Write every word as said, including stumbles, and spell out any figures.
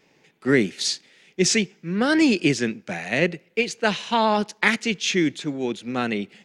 griefs. You see, money isn't bad. It's the heart attitude towards money